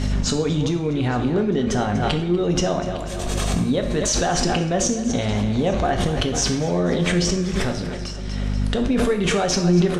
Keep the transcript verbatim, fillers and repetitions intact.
So what you do when you have limited time can be really telling. Yep, it's spastic and messy, and yep, I think it's more interesting because of it. Don't be afraid to try something different.